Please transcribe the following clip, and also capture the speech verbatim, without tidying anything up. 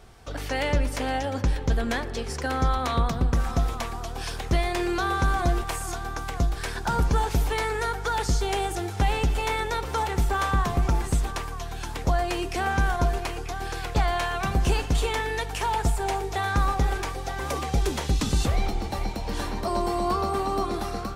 A fairy tale, but the magic's gone. Been months of buffing the bushes and faking the butterflies. Wake up, yeah, I'm kicking the castle down. Ooh,